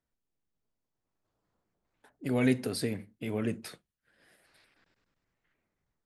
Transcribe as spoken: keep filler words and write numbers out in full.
Igualito, sí, igualito.